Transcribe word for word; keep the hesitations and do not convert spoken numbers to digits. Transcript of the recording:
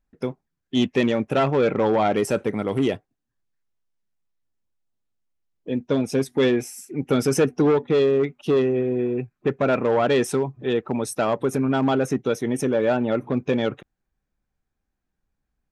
y tenía un trabajo de robar esa tecnología. Entonces, pues, entonces él tuvo que, que, que para robar eso, eh, como estaba pues en una mala situación y se le había dañado el contenedor